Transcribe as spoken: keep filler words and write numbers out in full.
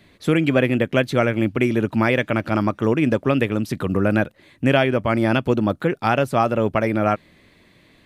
சுருங்கி வருகின்ற கிளர்ச்சியாளர்களின் பிடியில் இருக்கும் ஆயிரக்கணக்கான மக்களோடு இந்த குழந்தைகளும் சிக்கொண்டுள்ளனர். நிராயுத பாணியான பொதுமக்கள் அரசு ஆதரவு படையினரால்